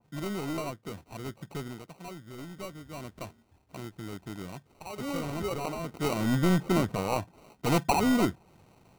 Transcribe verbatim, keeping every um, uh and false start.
이름이 올라갈 때 아래로 지켜지는 것도 하나의 여유가 되지 않을까 하는 생각이 들고요. 아주 하나 그 안중심에서 너무 빠른 걸